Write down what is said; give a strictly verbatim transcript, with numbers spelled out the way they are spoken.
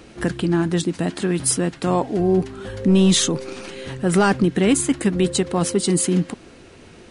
Karki Nadeždi Petrović, sve to u Nišu. Zlatni presek biće posvećen svim